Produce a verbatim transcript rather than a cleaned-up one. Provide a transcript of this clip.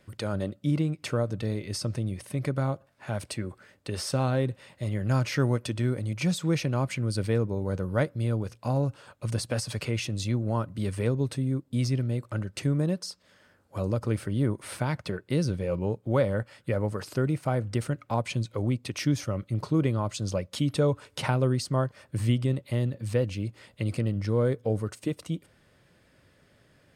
We're done. And eating throughout the day is something you think about, have to decide, and you're not sure what to do, and you just wish an option was available where the right meal with all of the specifications you want be available to you, easy to make, under two minutes. Well, luckily for you, Factor is available, where you have over thirty-five different options a week to choose from, including options like keto, calorie smart, vegan, and veggie, and you can enjoy over fifty